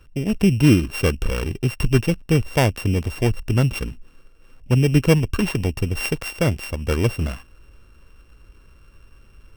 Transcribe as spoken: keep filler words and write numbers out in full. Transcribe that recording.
What they do, said Perry, is to project their thoughts into the fourth dimension, when they become appreciable to the sixth sense of their listener.